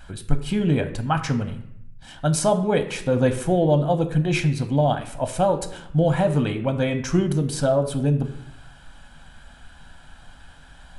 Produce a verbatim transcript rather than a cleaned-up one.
is peculiar to matrimony, and some which, though they fall on other conditions of life, are felt more heavily when they intrude themselves within the